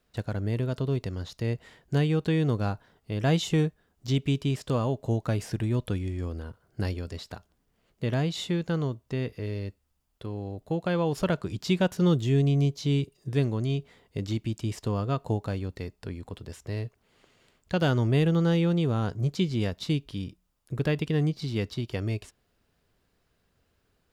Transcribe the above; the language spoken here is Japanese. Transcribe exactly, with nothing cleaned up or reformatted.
社からメールが届いてまして、内容というのが、えー、来週 ジーピーティー ストアを公開するよというような内容でした。で、来週なので、えー、っと公開はおそらくいちがつのじゅうににちぜん後に ジーピーティー ストアが公開予定ということですね。ただあのメールの内容には日時や地域、具体的な日時や地域は明記